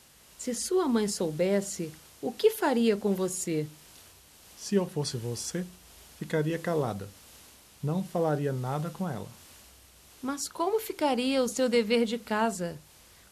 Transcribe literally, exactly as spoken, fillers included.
Se sua mãe soubesse, o que faria com você? Se eu fosse você, ficaria calada. Não falaria nada com ela. Mas como ficaria o seu dever de casa?